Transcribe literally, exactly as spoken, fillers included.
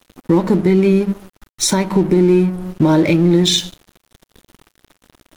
Rockabilly, Psychobilly, mal Englisch.